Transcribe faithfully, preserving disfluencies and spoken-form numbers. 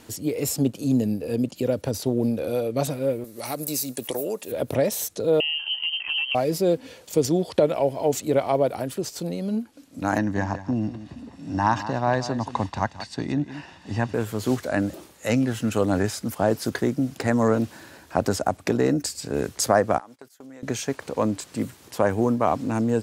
Wie ist mit Ihnen, äh, mit Ihrer Person? Äh, was, äh, haben die Sie bedroht, erpresst? Äh, Weise versucht dann auch auf Ihre Arbeit Einfluss zu nehmen? Nein, wir hatten nach der Reise noch Kontakt zu ihnen. Ich habe versucht, einen englischen Journalisten freizukriegen. Cameron hat es abgelehnt, zwei Beamte zu mir geschickt und die zwei hohen Beamten haben mir